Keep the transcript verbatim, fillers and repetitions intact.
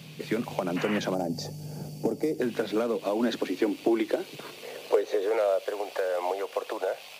Juan Antonio Samaranch. ¿Por qué el traslado a una exposición pública? Pues es una pregunta muy oportuna.